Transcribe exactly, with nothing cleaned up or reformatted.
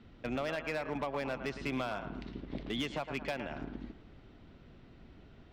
En novena queda rumba buena décima, belleza africana.